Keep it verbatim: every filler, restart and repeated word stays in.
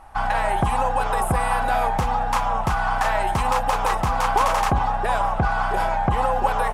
Hey, you know what they saying though? Hey, you know what they, woo, yeah, yeah, you know what they